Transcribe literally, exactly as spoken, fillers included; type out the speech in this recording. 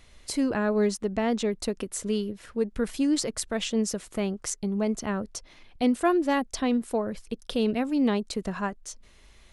two hours the badger took its leave with profuse expressions of thanks and went out, and from that time forth it came every night to the hut.